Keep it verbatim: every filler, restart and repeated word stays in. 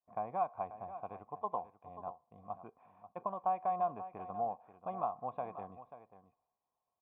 会が開催されることとなっています。でこの大会なんですけれども、今申し上げたように